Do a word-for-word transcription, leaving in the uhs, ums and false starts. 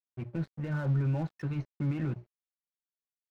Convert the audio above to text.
J'ai considérablement surestimé le